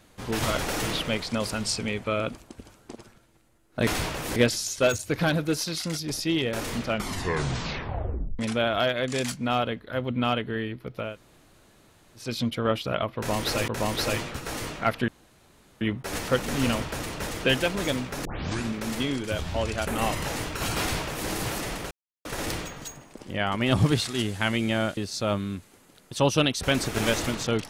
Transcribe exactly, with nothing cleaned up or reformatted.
which makes no sense to me, but like, I guess that's the kind of decisions you see yeah, from time to time. I mean, that I, I did not, I would not agree with that decision to rush that upper bomb site or bomb site after you, you know, they're definitely gonna knew that Poly had an op. Yeah, I mean, obviously having uh, is um, it's also an expensive investment. So